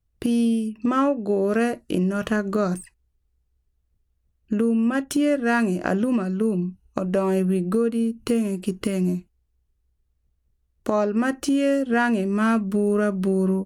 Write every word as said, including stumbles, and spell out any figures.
Pii ma ogure i nota got lum ma tye rangi alum alum odongo i wi godi tenge ki tenge pol ma tye rangi ma buru aburu